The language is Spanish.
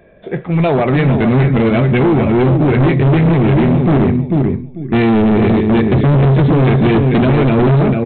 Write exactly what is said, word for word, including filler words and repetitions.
Es como un aguardiente, ¿no? Pero de, de uva, de uva, es bien, es bien noble, bien puro, bien puro. Eh, es un proceso de destilado de la uva